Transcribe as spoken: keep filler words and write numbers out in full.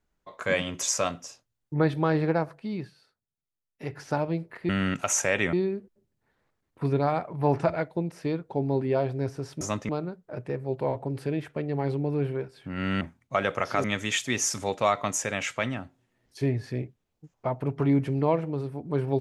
Ok, interessante. Mas mais grave que isso é que sabem que Hum, a sério? poderá voltar a acontecer, como aliás nessa Mas não tinha. semana até voltou a acontecer em Espanha mais uma ou duas vezes. Hum, olha, por acaso Sim, tinha visto isso. Voltou a acontecer em Espanha? sim, sim. Pá, por períodos menores, mas, mas